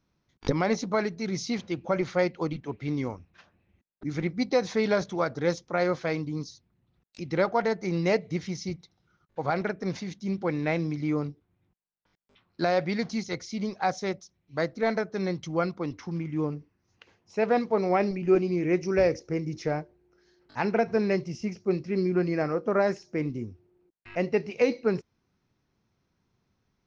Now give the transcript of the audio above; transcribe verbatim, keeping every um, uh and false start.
The municipality received a qualified audit opinion. With repeated failures to address prior findings, it recorded a net deficit of one hundred fifteen point nine million, liabilities exceeding assets by three hundred ninety-one point two million, seven point one million in irregular expenditure, one hundred ninety-six point three million in unauthorized spending, and thirty-eight point